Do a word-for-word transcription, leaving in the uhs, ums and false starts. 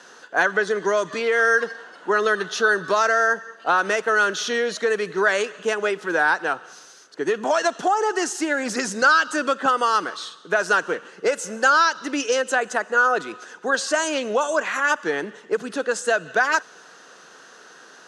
Everybody's gonna grow a beard. We're gonna learn to churn butter, uh, make our own shoes. Gonna be great. Can't wait for that. No, it's good. Boy, the point of this series is not to become Amish. That's not clear. It's not to be anti-technology. We're saying what would happen if we took a step back